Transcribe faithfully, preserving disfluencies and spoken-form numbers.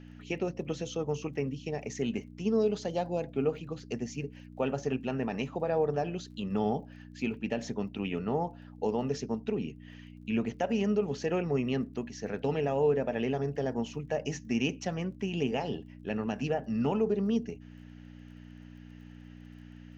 objeto de este proceso de consulta indígena es el destino de los hallazgos arqueológicos, es decir, cuál va a ser el plan de manejo para abordarlos y no si el hospital se construye o no, o dónde se construye. Y lo que está pidiendo el vocero del movimiento, que se retome la obra paralelamente a la consulta, es derechamente ilegal. La normativa no lo permite.